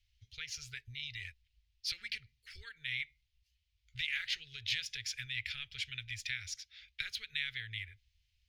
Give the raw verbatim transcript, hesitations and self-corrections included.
places that need it. So we could coordinate the actual logistics and the accomplishment of these tasks. That's what NavAir needed.